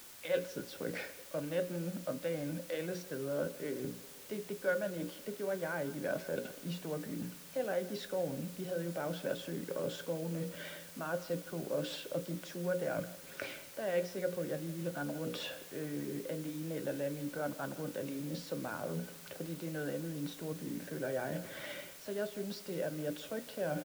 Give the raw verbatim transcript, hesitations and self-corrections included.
altid tryg. Om natten, om dagen, alle steder. Øh, det, det gør man ikke. Det gjorde jeg ikke i hvert fald i storbyen. Heller ikke i skoven. Vi havde jo Bagsværd Sø og skovene meget tæt på os og gik ture der. Der er jeg ikke sikker på, at jeg lige ville rende rundt øh, alene, eller lade mine børn rende rundt alene så meget. Fordi det er noget andet i en storby, føler jeg. Så jeg synes, det er mere trygt her.